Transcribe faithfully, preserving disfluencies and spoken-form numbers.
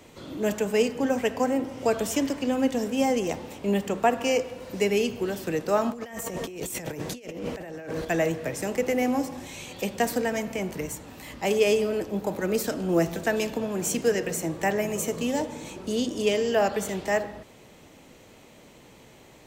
Nuestros vehículos recorren cuatrocientos kilómetros día a día y nuestro parque de vehículos, sobre todo ambulancias que se requieren para la, para la dispersión que tenemos, está solamente en tres. Ahí hay un, un compromiso nuestro también como municipio de presentar la iniciativa y, y él lo va a presentar